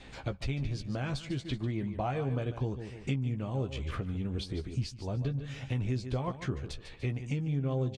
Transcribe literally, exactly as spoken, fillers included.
obtained his master's degree in biomedical immunology from the University of East London, and his doctorate in immunology